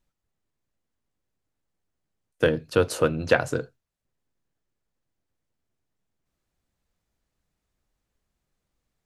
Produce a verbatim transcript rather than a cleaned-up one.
对，就纯假设。